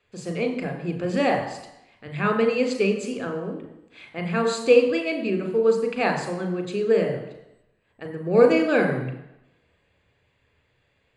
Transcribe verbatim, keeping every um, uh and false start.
an income he possessed, and how many estates he owned, and how stately and beautiful was the castle in which he lived. And the more they learned,